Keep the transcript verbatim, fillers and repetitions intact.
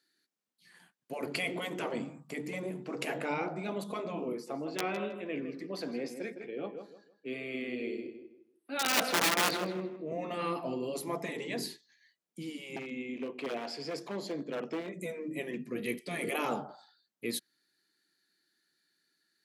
¿Por qué? Cuéntame, ¿qué tiene? Porque acá, digamos, cuando estamos ya en, en el último semestre, creo, eh, ah, solo son una o dos materias y lo que haces es concentrarte en, en el proyecto de grado.